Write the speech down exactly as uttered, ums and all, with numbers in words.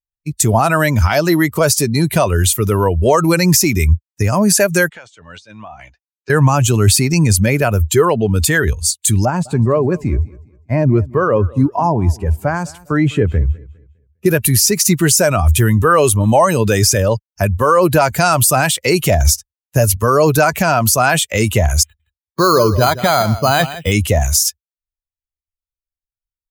To honoring highly requested new colors for their award-winning seating, they always have their customers in mind. Their modular seating is made out of durable materials to last and grow with you. And with Burrow, you always get fast, free shipping. Get up to sixty percent off during Burrow's Memorial Day sale at burrow.com slash ACAST. That's burrow.com slash ACAST. burrow.com slash ACAST.